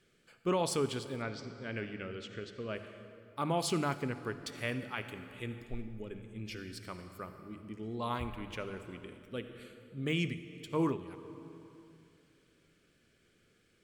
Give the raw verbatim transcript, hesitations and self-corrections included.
But also just, and I just, I know you know this, Chris, but like, I'm also not going to pretend I can pinpoint what an injury is coming from. We'd be lying to each other if we did. Like, maybe, totally.